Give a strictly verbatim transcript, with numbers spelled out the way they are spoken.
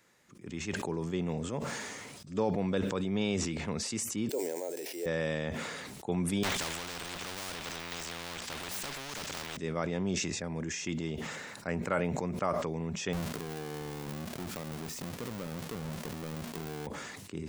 ricircolo venoso. Dopo un bel po' di mesi che non si stito, mia madre si è convinta a voler riprovare per l'ennesima volta questa cura. Tramite vari amici siamo riusciti a entrare in contatto con un centro in cui fanno questo intervento, un intervento che